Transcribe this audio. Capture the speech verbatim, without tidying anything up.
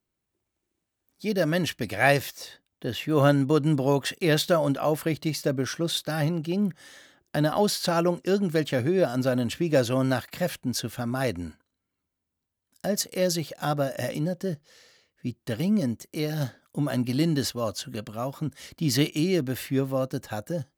Jeder Mensch begreift, dass Johann Buddenbrooks erster und aufrichtigster Beschluss dahin ging, eine Auszahlung irgendwelcher Höhe an seinen Schwiegersohn nach Kräften zu vermeiden. Als er sich aber erinnerte, wie dringend er, um ein gelindes Wort zu gebrauchen, diese Ehe befürwortet hatte,